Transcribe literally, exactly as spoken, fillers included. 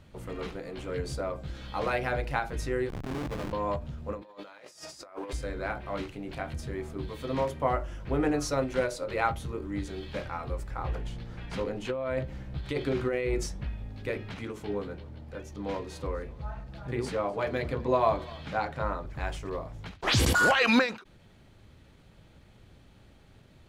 for a little bit, enjoy yourself. I like having cafeteria food when I'm all, when I'm all nice, so I will say that, all you can eat cafeteria food. But for the most part, women in sundress are the absolute reason that I love college. So enjoy, get good grades, get beautiful women. That's the moral of the story. Peace, y'all. white men can blog dot com, Asher Roth. White men